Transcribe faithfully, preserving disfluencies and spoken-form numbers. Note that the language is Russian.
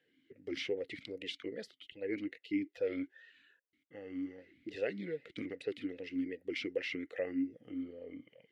большого технологического места, то, наверное, какие-то э, дизайнеры, которым обязательно нужно иметь большой-большой экран, э,